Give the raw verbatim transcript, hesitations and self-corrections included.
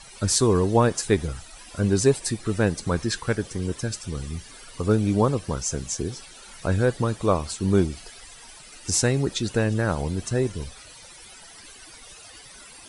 I saw a white figure, and as if to prevent my discrediting the testimony of only one of my senses, I heard my glass removed, the same which is there now on the table.